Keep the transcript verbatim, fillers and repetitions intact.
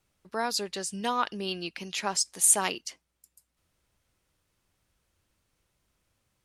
A browser does not mean you can trust the site.